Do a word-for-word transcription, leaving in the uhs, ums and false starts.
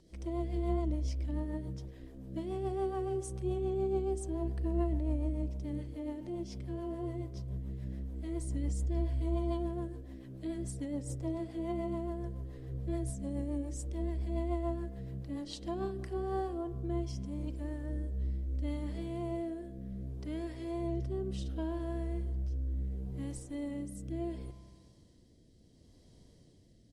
Der Herrlichkeit, wer ist dieser König der Herrlichkeit? Es ist der Herr, es ist der Herr, es ist der Herr, der Starke und Mächtige, der Herr, der Held im Streit. Es ist der Herr.